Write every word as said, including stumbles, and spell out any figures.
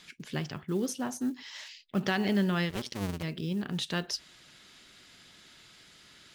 vielleicht auch loslassen und dann in eine neue Richtung wieder gehen, anstatt